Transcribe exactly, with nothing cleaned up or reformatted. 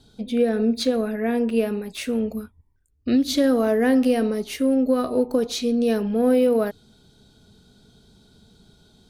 juu ya mche wa rangi ya machungwa. Mche wa rangi ya machungwa uko chini ya moyo wa